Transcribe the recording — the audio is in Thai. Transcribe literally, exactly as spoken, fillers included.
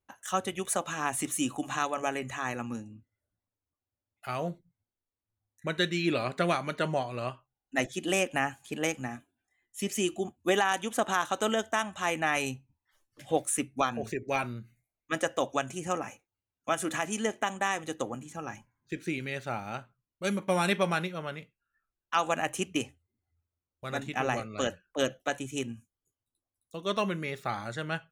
เขาจะยุบสภาสิบสี่กุมภาพันธ์วันวาเลนไทน์ละมึงเอามันจะดีเหรอจังหวะมันจะเหมาะเหรอไหนคิดเลขนะคิดเลขนะสิบสี่กุมเวลายุบสภาเขาต้องเลือกตั้งภายในหกสิบวันหกสิบวันมันจะตกวันที่เท่าไหร่วันสุดท้ายที่เลือกตั้งได้มันจะตกวันที่เท่าไหร่สิบสี่เมษายนเอ้ยประมาณนี้ประมาณนี้ประมาณนี้เอาวันอาทิตย์ดิวันอาทิตย์อะไรเปิดเปิดปฏิทินก็ต้องเป็นเมษาใช่ไหม